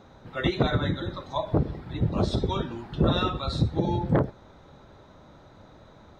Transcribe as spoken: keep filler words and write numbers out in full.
कड़ी कार्रवाई करे तो खौफ, बस को लूटना, बस को